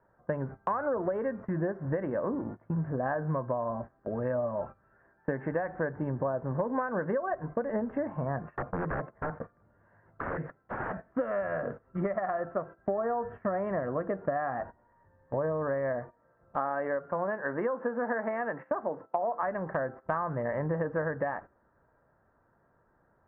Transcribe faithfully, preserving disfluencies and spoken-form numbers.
things unrelated to this video. Ooh, Team Plasma Ball foil. Search your deck for a Team Plasma Pokemon, reveal it, and put it into your hand. It's Ghetsis! Yeah, it's a foil trainer. Look at that. Foil rare. Uh, your opponent reveals his or her hand and shuffles all item cards found there into his or her deck.